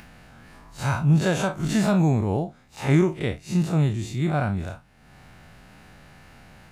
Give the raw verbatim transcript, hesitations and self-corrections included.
자, 문자 샵 구칠삼공으로 자유롭게 신청해 주시기 바랍니다.